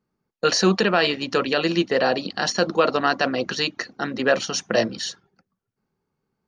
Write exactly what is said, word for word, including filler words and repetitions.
El seu treball editorial i literari ha estat guardonat a Mèxic amb diversos premis.